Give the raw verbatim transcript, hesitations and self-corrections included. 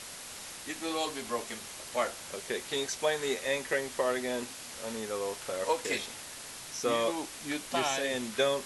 it will all be broken apart. Okay, can you explain the anchoring part again? I need a little clarification. Okay. So you, you tie, you're saying don't